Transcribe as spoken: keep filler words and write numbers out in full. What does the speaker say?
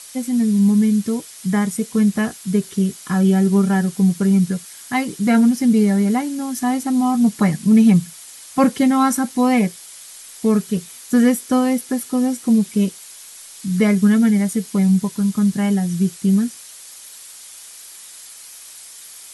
en algún momento darse cuenta de que había algo raro, como por ejemplo, ay, veámonos en video y él, ay, no, sabes, amor, no puedo. Un ejemplo, ¿por qué no vas a poder? ¿Por qué? Entonces, todas estas cosas como que de alguna manera se fue un poco en contra de las víctimas.